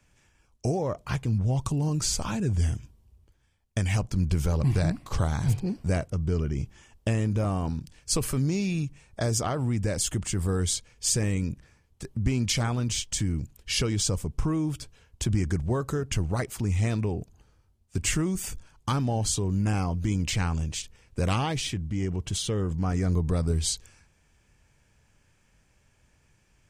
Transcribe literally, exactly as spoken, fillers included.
Or I can walk alongside of them and help them develop mm-hmm. that craft, mm-hmm. that ability. And um, so for me, as I read that scripture verse saying, th- being challenged to show yourself approved, to be a good worker, to rightfully handle the truth, I'm also now being challenged that I should be able to serve my younger brothers